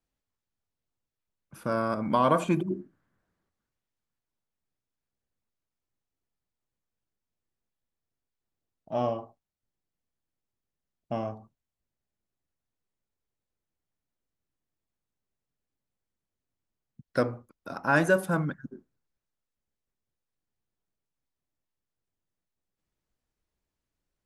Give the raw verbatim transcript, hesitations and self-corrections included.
فما اعرفش دول. اه. اه. طب عايز افهم.